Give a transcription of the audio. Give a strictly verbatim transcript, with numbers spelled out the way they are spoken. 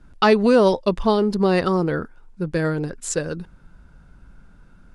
"I will, upon my honor," the baronet said.